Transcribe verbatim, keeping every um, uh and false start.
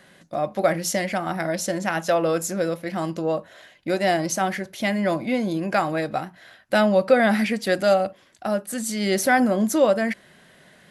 呃，不管是线上啊还是线下交流机会都非常多，有点像是偏那种运营岗位吧。但我个人还是觉得，呃，自己虽然能做，但是。